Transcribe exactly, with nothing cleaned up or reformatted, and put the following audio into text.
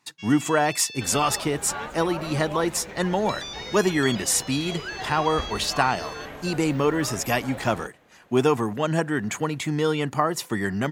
Roof racks, exhaust kits, L E D headlights, and more. Whether you're into speed, power, or style, eBay Motors has got you covered. With over one hundred twenty-two million parts for your number